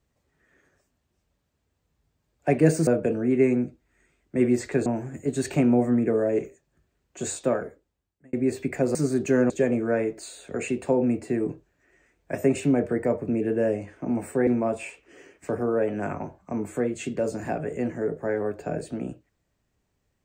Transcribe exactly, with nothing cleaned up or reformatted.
I guess as I've been reading, maybe it's because it just came over me to write, just start. Maybe it's because this is a journal Jenny writes, or she told me to. I think she might break up with me today. I'm afraid much for her right now. I'm afraid she doesn't have it in her to prioritize me.